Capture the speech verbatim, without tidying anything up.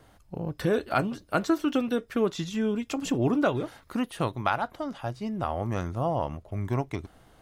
어, 대, 안, 안철수 전 대표 지지율이 조금씩 오른다고요? 그렇죠. 그 마라톤 사진 나오면서 뭐 공교롭게